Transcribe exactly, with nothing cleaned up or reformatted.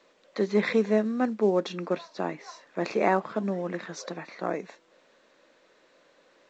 Dydych chi ddim yn bod yn gwrtais, felly ewch yn ôl i'ch ystafelloedd.